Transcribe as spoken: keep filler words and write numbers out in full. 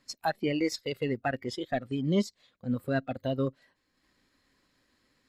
hacia el ex jefe de Parques y Jardines cuando fue apartado